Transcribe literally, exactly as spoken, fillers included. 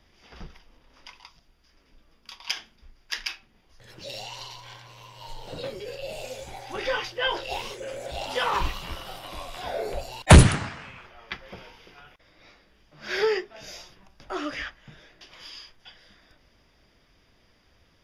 Oh my gosh, no! No! Oh god.